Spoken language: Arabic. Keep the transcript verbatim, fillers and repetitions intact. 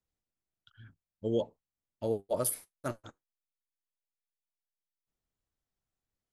هو هو اصلا